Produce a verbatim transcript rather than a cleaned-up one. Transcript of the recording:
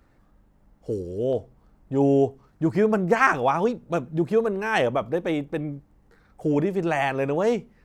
โหยูยูคิดว่ามันยากเหรอวะเฮ้ยแบบยูคิดว่ามันง่ายเหรอแบบได้ไปเป็นครูที่ฟินแลนด์เลยนะเว้ย